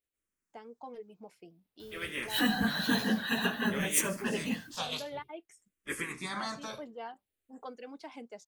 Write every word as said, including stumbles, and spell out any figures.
están con el mismo fin. Y ¡qué belleza! Claro, ¡qué belleza! Dando likes. Definitivamente. Así, pues ya encontré mucha gente así.